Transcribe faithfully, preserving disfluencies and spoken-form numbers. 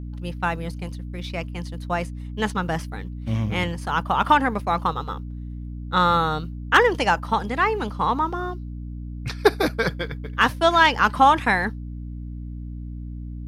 Give me five years cancer free. She had cancer twice, and that's my best friend. Mm-hmm. And so I call I called her before I called my mom. Um, I don't even think I called. Did I even call my mom? I feel like I called her.